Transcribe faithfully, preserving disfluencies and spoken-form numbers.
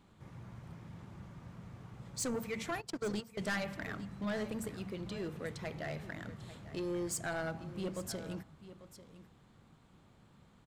So if you're trying to release the diaphragm, one of the things that you can do for a tight diaphragm is uh, be able to increase